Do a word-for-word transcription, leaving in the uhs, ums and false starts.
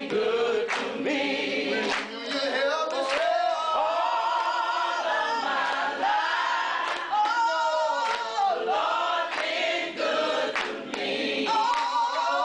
good to me. You help me stay all of my life. Oh, Lord, been good to me. Oh.